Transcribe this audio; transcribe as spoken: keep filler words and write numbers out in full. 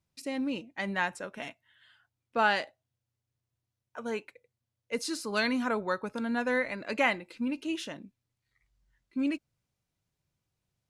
understand me, and that's okay. But like, it's just learning how to work with one another, and again, communication. Communication.